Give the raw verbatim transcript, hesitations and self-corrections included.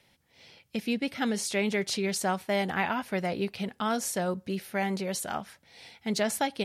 If you become a stranger to yourself, then I offer that you can also befriend yourself. And just like